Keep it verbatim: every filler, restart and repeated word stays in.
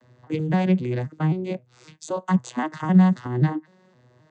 Indirectly रख पाएँगे। सो अच्छा खाना खाना